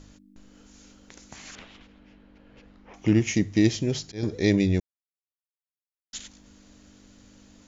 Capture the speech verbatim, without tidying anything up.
включи песню стэн эминем